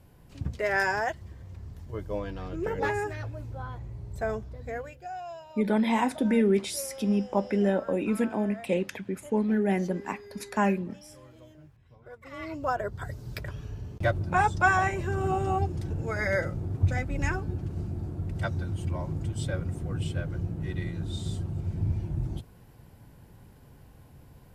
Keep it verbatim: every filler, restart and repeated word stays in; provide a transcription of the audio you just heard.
Dad. We're going on a journey. Last night we bought. So here we go. You don't have to be rich, skinny, popular, or even own a cape to perform a random act of kindness. Ravine Water Park. Bye-bye home. We're driving out. Captain's Log to seven four seven. It is